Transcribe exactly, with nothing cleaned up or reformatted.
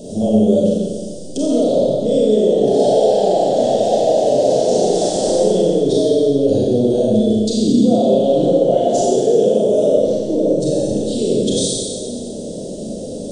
One word. Dougal, here we go. Okay, so uh, you'll have your tea. Well, uh, no, actually, no, no. Well, definitely, here, just